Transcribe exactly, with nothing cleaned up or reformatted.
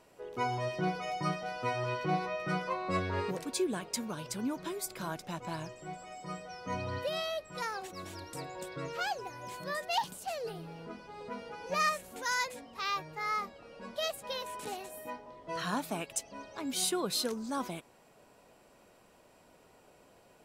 What would you like to write on your postcard, Peppa? Dear Goldie, hello from Italy. Love from Peppa. Kiss, kiss, kiss. Perfect. I'm sure she'll love it.